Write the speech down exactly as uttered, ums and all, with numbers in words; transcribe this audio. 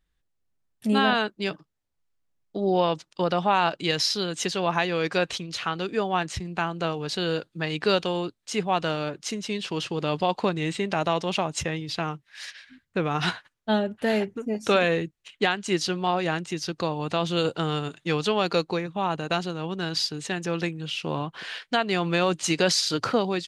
你呢？那你我我的话也是，其实我还有一个挺长的愿望清单的，我是每一个都计划的清清楚楚的，包括年薪达到多少钱以上，对吧？嗯，对，确实。对，养几只猫，养几只狗，我倒是嗯有这么一个规划的，但是能不能实现就另说。那你有没有几个时刻会